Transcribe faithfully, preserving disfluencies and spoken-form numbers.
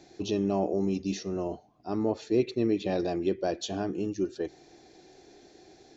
اوج ناامیدیشونو، اما فکر نمی‌کردم یه بچه هم اینجور فکر